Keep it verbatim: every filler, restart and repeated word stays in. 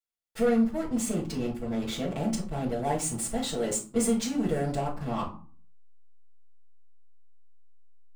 For important safety information and to find a licensed specialist, visit Juvederm dot com.